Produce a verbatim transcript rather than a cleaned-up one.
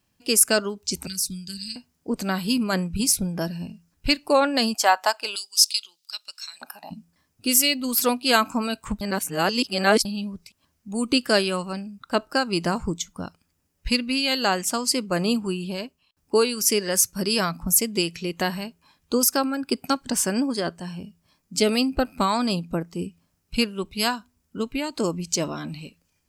कि इसका रूप जितना सुंदर है उतना ही मन भी सुंदर है। फिर कौन नहीं चाहता कि लोग उसके रूप का बखान करें। किसी दूसरों की आंखों में खूब लाली गिनाज नहीं होती। बूटी का यौवन कब का विदा हो चुका, फिर भी यह लालसा उसे बनी हुई है। कोई उसे रस भरी आंखों से देख लेता है तो उसका मन कितना प्रसन्न हो जाता है। जमीन पर पाँव नहीं पड़ते। फिर रुपया रुपया तो अभी जवान है।